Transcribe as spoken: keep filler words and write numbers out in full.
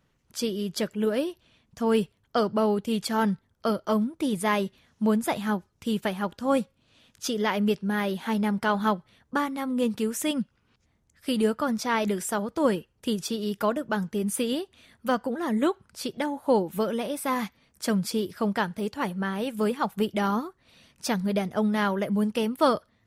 Chị chật lưỡi. Thôi, ở bầu thì tròn, ở ống thì dài, muốn dạy học thì phải học thôi. Chị lại miệt mài hai năm cao học, ba năm nghiên cứu sinh. Khi đứa con trai được sáu tuổi thì chị có được bằng tiến sĩ, và cũng là lúc chị đau khổ vỡ lẽ ra, chồng chị không cảm thấy thoải mái với học vị đó. Chẳng người đàn ông nào lại muốn kém vợ,